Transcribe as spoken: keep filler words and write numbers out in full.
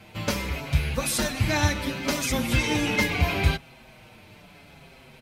Δώσε λιγάκι προσοχή.